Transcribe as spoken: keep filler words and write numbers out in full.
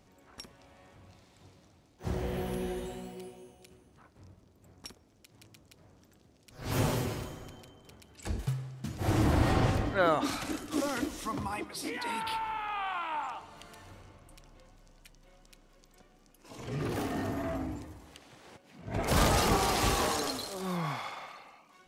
Ugh. Learn from my mistake.